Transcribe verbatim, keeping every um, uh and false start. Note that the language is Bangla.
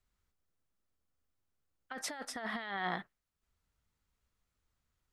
আচ্ছা আচ্ছা, হ্যাঁ।